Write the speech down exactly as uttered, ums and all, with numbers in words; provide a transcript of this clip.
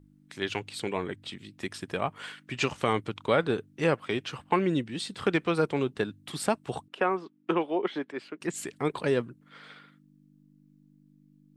les gens qui sont dans l'activité, et cetera. Puis tu refais un peu de quad et après tu reprends le minibus, il te redépose à ton hôtel. Tout ça pour quinze euros. J'étais choqué, c'est incroyable.